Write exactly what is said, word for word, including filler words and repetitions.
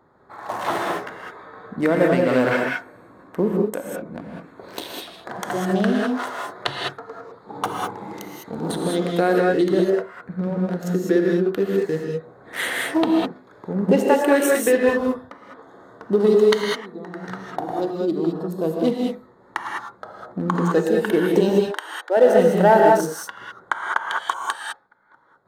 Y ahora vengo a ver. Puta. Vamos conectar a ella. No, esse bebê do P C. Vamos testar aqui o U S B do, do rei. Vamos testar aqui. Vamos testar aqui, porque ele tem várias entradas.